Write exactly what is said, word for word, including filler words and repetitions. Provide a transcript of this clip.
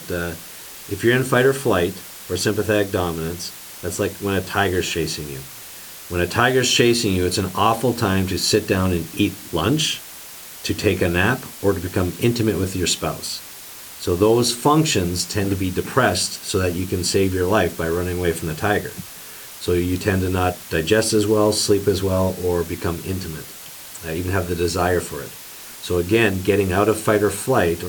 uh, if you're in fight or flight or sympathetic dominance, that's like when a tiger's chasing you. When a tiger's chasing you, it's an awful time to sit down and eat lunch, to take a nap, or to become intimate with your spouse. So those functions tend to be depressed so that you can save your life by running away from the tiger. So you tend to not digest as well, sleep as well, or become intimate, uh, even have the desire for it. So again, getting out of fight or flight